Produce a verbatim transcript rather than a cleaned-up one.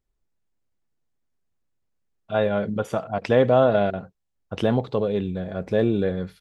ايوه بس هتلاقي بقى، هتلاقي مقتبل ال... هتلاقي ال...